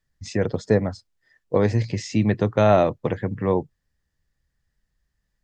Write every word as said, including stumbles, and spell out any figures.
ciertos temas. O a veces que sí me toca, por ejemplo,